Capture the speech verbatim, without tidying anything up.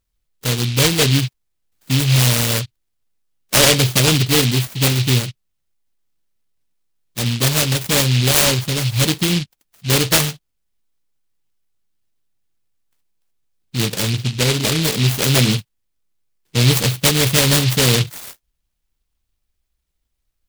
طب الدولة دي فيها اه بس حاليا بتلاقي البيست بتاعي فيها عندها مثلا لاعب شبه هاري كين في الدوري بتاعها. يبقى مش الدوري الألماني، مش ألمانيا ومش أسبانيا فيها نعم شوية.